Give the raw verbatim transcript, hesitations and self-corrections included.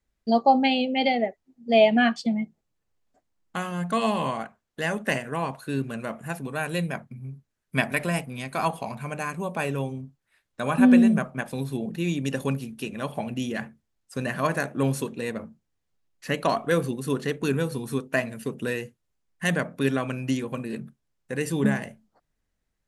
แล้วก็ไม่ไม่ได้แบบแรงมากใช่ไหมอ่าก็แล้วแต่รอบคือเหมือนแบบถ้าสมมติว่าเล่นแบบแมปแรกๆอย่างเงี้ยก็เอาของธรรมดาทั่วไปลงแต่ว่าอืถ้าเป็นเล่นแบบแมมปสูงๆที่มีแต่คนเก่งๆแล้วของดีอ่ะส่วนใหญ่เขาก็จะลงสุดเลยแบบใช้เกราะเวลสูงสุดใช้ปืนเวลสูงสุดแต่งกันสุดเลยให้แบบปืนเรามันดีกว่าคนอื่นจะได้สู้ได้